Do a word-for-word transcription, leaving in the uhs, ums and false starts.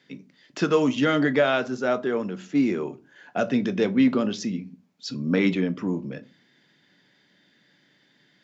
to those younger guys that's out there on the field, I think that, that we're going to see some major improvement.